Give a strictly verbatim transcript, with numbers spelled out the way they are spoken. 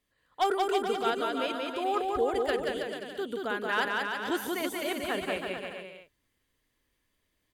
اور ان کی دکانوں میں توڑ پھوڑ کر دی تو دکاندار غصے سے بھر گئے۔